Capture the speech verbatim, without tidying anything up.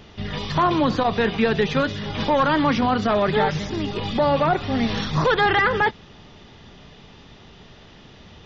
تا مسافر پیاده شد فوراً ما شما رو سوار کردیم. باور کنید. خدا رحمت